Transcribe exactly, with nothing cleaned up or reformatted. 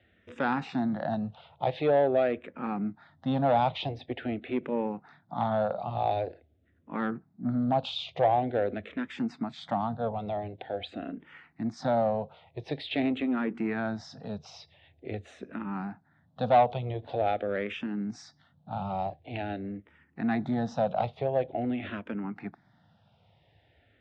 fashioned, and I feel like um, the interactions between people are uh, are much stronger, and the connection's much stronger when they're in person. And so it's exchanging ideas, it's it's uh, developing new collaborations, uh, and and ideas that I feel like only happen when people